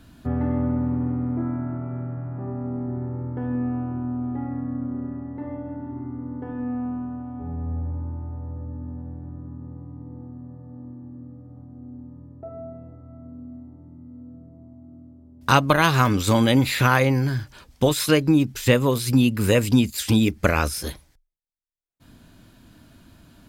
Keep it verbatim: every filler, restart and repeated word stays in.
Abraham Sonnenschein, poslední převozník ve vnitřní Praze.